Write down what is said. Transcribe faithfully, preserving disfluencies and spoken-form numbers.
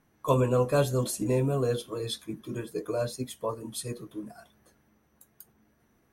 Com en el cas del cinema, les reescriptures de clàssics poden ser tot un art.